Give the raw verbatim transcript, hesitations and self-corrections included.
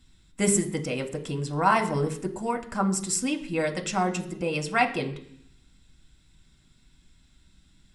This is the day of the king's arrival. If the court comes to sleep here, the charge of the day is reckoned.